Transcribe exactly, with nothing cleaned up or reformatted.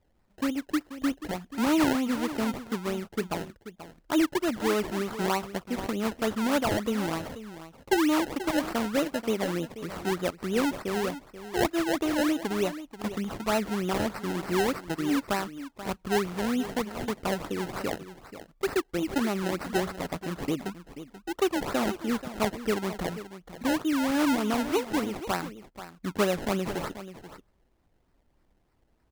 Tudo que explica não é um visitante que vem e que vai. A leitura de hoje nos mostra que o Senhor faz morada em nós. Que nosso coração verdadeiramente precisa e anseia pela verdadeira alegria, a felicidade em nós de experimentar a presença do seu Pai Celestial. Você pensa no amor de Deus para contigo? Um coração aflito pode perguntar: Deus me ama, não vê como ele está. Um coração necessitado.